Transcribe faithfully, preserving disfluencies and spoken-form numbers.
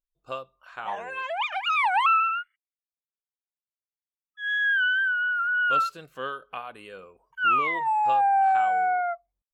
Pup howl. Bustin' for audio. Lil Pup howl.